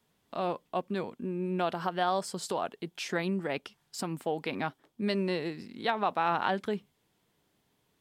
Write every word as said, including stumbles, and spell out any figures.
at opnå, når der har været så stort et trainwreck som forgænger. Men øh, jeg var bare aldrig